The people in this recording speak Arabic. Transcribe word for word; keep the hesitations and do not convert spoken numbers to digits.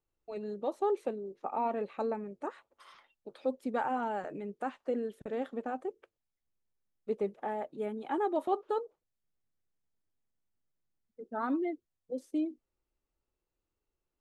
والبصل في ال- في قعر الحلة من تحت، وتحطي بقى من تحت الفراخ بتاعتك. بتبقى يعني انا بفضل تتعمل. بصي،